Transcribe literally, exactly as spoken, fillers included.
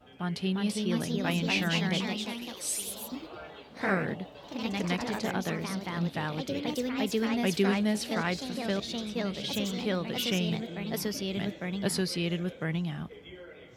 Spontaneous healing by ensuring that you heard, connected to others, and validated. By doing, by doing this, Fried fulfilled, kill the shame, kill the shame associated with burning associated with burning out.